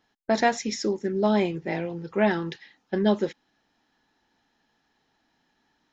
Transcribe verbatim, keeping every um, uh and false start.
But as he saw them lying there on the ground, another